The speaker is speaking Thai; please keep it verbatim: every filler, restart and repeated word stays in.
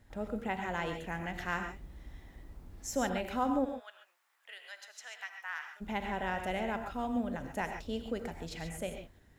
โทษคุณแพรทาราอีกครั้งนะคะส่วนในข้อมูลหรือเงินชดเชยต่างๆคุณแพรทาราจะได้รับข้อมูลหลังจากที่คุยกับดิฉันเสร็จ